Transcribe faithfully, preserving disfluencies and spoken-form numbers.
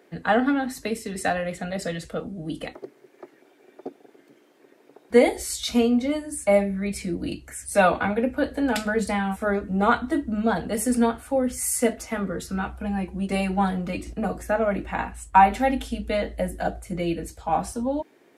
And I don't have enough space to do Saturday, Sunday, so I just put weekend. This changes every two weeks. So I'm gonna put the numbers down for not the month. This is not for September. So I'm not putting like week day one, day two. No, because that already passed. I try to keep it as up to date as possible.